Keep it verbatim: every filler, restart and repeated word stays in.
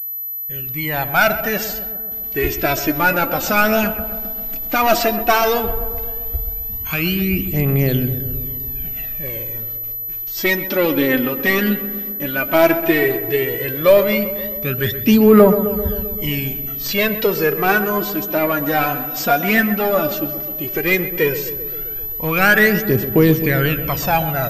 El día martes de esta semana pasada estaba sentado ahí en el eh, centro del hotel, en la parte del lobby, del vestíbulo, y cientos de hermanos estaban ya saliendo a sus diferentes hogares después de haber pasado una